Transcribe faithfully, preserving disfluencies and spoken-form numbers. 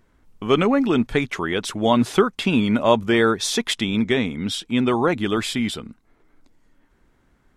The New England Patriots won thirteen of their sixteen games in the regular season.